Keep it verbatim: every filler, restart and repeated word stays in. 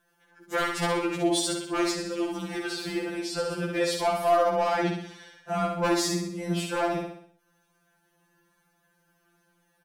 Frank Howden Torsten racing in the Northern Hemisphere, and he's uh, the best by far and away uh, racing in Australia.